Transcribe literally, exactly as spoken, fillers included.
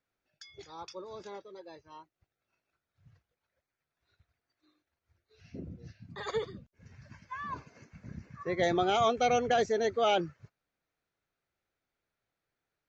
Sa punuon sa nato na guys ha. Sige, mga ontaron guys, ini kuan.